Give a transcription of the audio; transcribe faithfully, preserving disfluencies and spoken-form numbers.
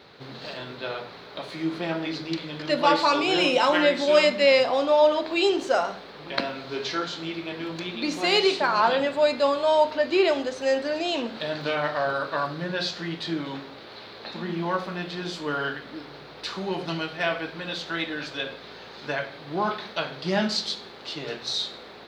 And uh, a few families needing a new Câteva place familii au nevoie de o nouă locuință. And the church needing a new meeting place. Biserica are nevoie de o nouă clădire unde să ne întâlnim. And our our, our ministry to three orphanages where two of them have administrators that that work against kids.